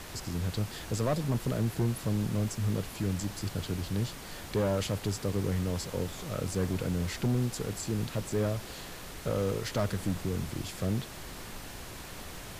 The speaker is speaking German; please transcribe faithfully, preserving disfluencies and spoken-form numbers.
es gesehen hätte. Das erwartet man von einem Film von neunzehnhundertvierundsiebzig natürlich nicht. Der schafft es darüber hinaus auch äh, sehr gut, eine Stimmung zu erzielen und hat sehr äh, starke Figuren, wie ich fand.